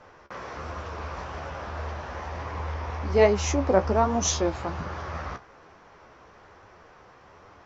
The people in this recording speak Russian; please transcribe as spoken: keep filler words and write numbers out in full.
Я ищу программу шефа.